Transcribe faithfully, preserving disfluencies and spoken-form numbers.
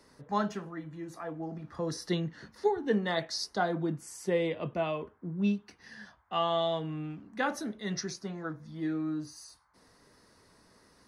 A bunch of reviews I will be posting for the next, I would say, about week. Um, got some interesting reviews.